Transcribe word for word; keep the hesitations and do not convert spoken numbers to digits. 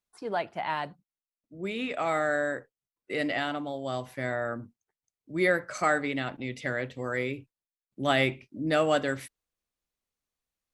you'd like to add? We are in animal welfare. We are carving out new territory like no other